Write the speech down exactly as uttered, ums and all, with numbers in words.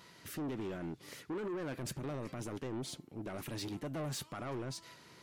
Fin de Vigan, una novel·la que ens parla del pas del temps, de la fragilitat de les paraules